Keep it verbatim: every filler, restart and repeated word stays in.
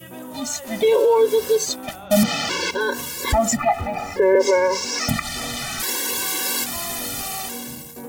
The horrors of this uh, how to get my server.